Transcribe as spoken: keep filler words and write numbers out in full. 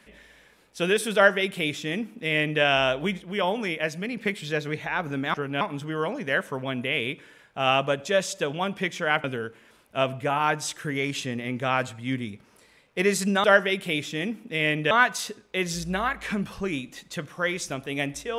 So this was our vacation, and uh, we we only, as many pictures as we have of the mountains, we were only there for one day, uh, but just uh, one picture after another of God's creation and God's beauty. It is not our vacation, and not, it is not complete to praise something until